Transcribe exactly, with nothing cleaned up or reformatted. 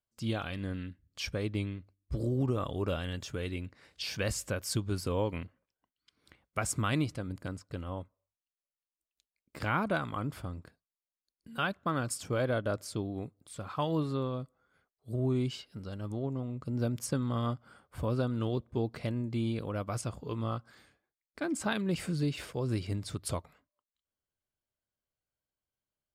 dir einen Trading-Bruder oder eine Trading-Schwester zu besorgen. Was meine ich damit ganz genau? Gerade am Anfang neigt man als Trader dazu, zu Hause ruhig in seiner Wohnung, in seinem Zimmer, vor seinem Notebook, Handy oder was auch immer, ganz heimlich für sich vor sich hin zu zocken.